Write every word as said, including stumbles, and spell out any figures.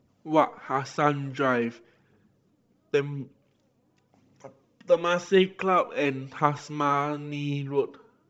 Wak Hassan Drive, Tem- Temasek Club and Tasmania Road.